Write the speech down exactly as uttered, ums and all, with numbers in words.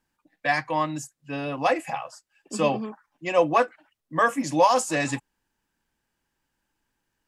back on the, the Lifehouse. So, mm-hmm. you know, what Murphy's Law says, if